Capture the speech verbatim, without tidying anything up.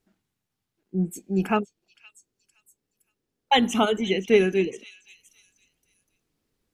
你你看漫长的季节，对的对的，